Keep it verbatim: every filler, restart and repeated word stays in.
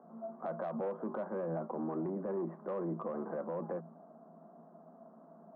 Acabó su carrera como líder histórico en rebotes